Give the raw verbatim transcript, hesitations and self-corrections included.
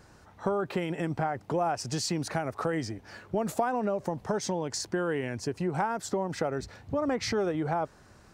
hurricane impact glass. It just seems kind of crazy. One final note from personal experience, if you have storm shutters, you want to make sure that you have